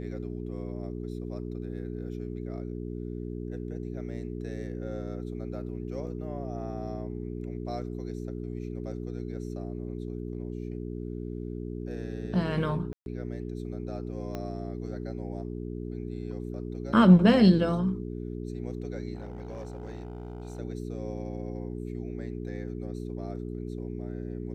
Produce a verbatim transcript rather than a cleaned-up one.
era dovuto a questo fatto de- della cervicale. E praticamente eh, sono andato un giorno a un parco che sta qui vicino, Parco del Grassano, non so se conosci. E Eh, no. praticamente sono andato a- con la canoa, quindi ho fatto Ah, canoa. bello. Sì, molto carina come cosa, poi ci sta questo fiume interno a sto parco, insomma, è molto